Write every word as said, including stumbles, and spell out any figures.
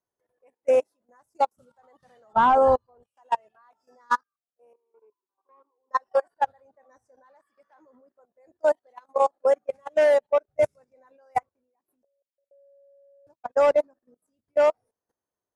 este gimnasio absolutamente renovado, con sala de máquinas, eh, con un alto estándar internacional, así que estamos muy contentos, esperamos poder llenarlo de deporte, poder llenarlo de actividad, los valores, los principios,